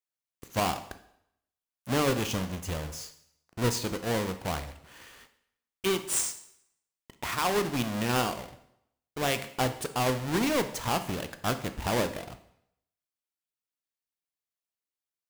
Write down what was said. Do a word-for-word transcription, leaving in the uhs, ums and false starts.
Fuck. No additional details listed or required. It's, how would we know? Like, a, a real toughie like Archipelago.